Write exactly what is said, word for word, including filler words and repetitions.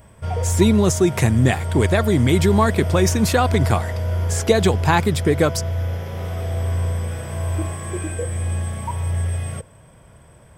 Seamlessly connect with every major marketplace and shopping cart. Schedule package pickups.